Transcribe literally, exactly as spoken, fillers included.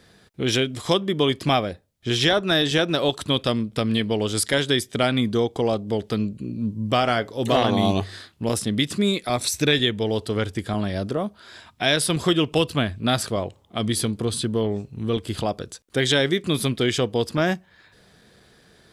že chodby boli tmavé. Že žiadne, žiadne okno tam, tam nebolo, že z každej strany dookola bol ten barák obalený vlastne bytmi a v strede bolo to vertikálne jadro. A ja som chodil po tme na schvál, aby som proste bol veľký chlapec. Takže aj vypnúť som to išiel po tme.